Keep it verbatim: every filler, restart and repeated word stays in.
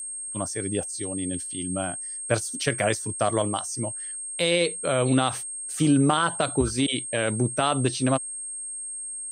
una serie di azioni nel film per cercare di sfruttarlo al massimo. È uh, una f- filmata così, uh, butade cinematografica